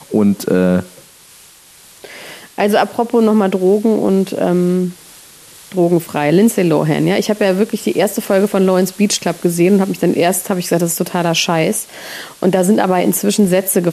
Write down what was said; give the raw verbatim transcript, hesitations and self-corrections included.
Und äh, also apropos nochmal Drogen und ähm, drogenfrei. Lindsay Lohan, ja. Ich habe ja wirklich die erste Folge von Lawrence Beach Club gesehen und habe mich dann erst, habe ich gesagt, das ist totaler Scheiß. Und da sind aber inzwischen Sätze